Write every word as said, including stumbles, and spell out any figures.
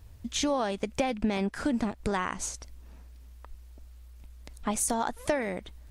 joy the dead men could not blast. I saw a third,